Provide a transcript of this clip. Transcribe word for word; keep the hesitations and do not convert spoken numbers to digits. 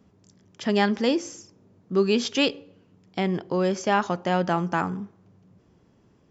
Cheng Yan Place Bugis Street and Oasia Hotel Downtown